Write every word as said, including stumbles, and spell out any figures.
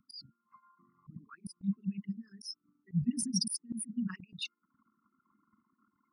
But wise people may tell us that this is dispensable baggage.